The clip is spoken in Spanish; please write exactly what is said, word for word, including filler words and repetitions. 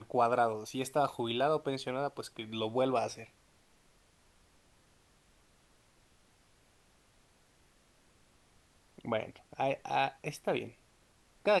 cuadrado. Si está jubilada o pensionada, pues que lo vuelva a hacer. Bueno, ah, ah, está bien. Cada